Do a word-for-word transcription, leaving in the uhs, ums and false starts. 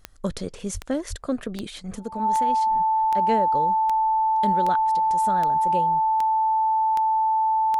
uttered his first contribution to the conversation, a gurgle, and relapsed into silence again.